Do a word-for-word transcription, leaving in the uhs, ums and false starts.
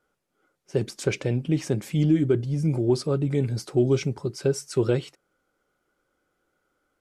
Selbstverständlich sind viele über diesen großartigen historischen Prozess zu Recht